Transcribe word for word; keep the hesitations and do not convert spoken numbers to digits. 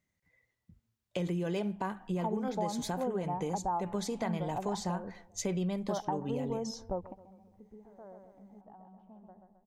El río Lempa y algunos de sus afluentes depositan en la fosa sedimentos fluviales.